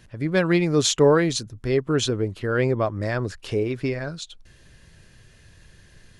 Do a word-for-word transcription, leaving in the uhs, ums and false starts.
Have you been reading those stories that the papers have been carrying about Mammoth Cave, he asked.